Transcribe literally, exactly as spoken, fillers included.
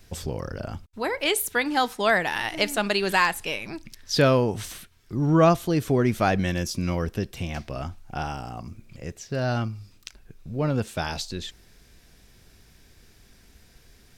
Florida. Where is Spring Hill, Florida, if somebody was asking? So f- roughly forty-five minutes north of Tampa. Um, it's um, one of the fastest